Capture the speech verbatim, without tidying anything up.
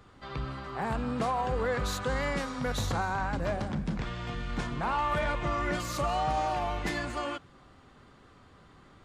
and always stand beside her. Now every song is a